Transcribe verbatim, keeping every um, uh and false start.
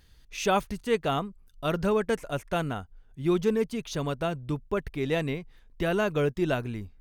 शाफ्टचे काम अर्धवटच असताना योजनेची क्षमता दुप्पट केल्याने त्याला गळती लागली.